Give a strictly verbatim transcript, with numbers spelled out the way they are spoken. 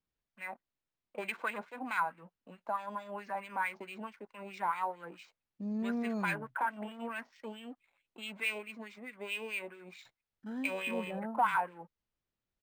né? Ele foi reformado. Então, os animais, eles não ficam em jaulas. Hum. Você faz o caminho assim e vê eles nos viveiros. Ai, é, claro,